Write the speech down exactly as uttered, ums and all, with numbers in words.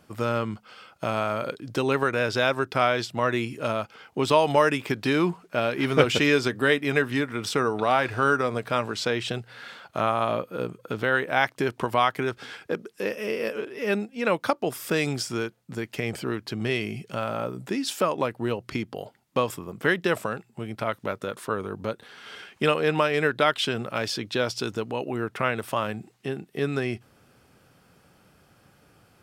them uh, delivered as advertised. Marty uh, was all Marty could do, uh, even though she is a great interviewer to sort of ride herd on the conversation. Uh, a, a very active, provocative, and, you know, a couple things that, that came through to me. Uh, these felt like real people, both of them. Very different. We can talk about that further. But, you know, in my introduction, I suggested that what we were trying to find in, in the